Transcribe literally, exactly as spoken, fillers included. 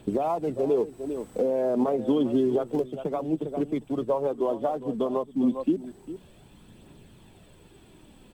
ligada, entendeu? É, mas hoje já começou a chegar muitas prefeituras ao redor, já ajudando o nosso município.